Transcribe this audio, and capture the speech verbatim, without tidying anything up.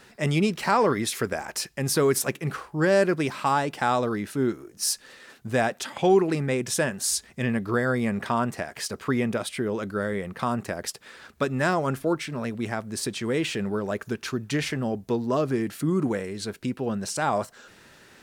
And you need calories for that. And so it's like incredibly high calorie foods that totally made sense in an agrarian context, a pre-industrial agrarian context. But now, unfortunately, we have this situation where like the traditional beloved foodways of people in the South